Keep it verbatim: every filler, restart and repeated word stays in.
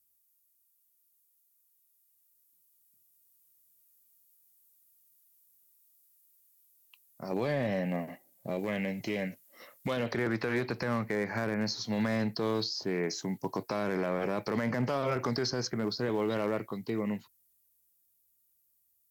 Ah, bueno, ah, bueno, entiendo. Bueno, querido Víctor, yo te tengo que dejar en esos momentos. eh, Es un poco tarde, la verdad, pero me encantaba hablar contigo. Sabes que me gustaría volver a hablar contigo en un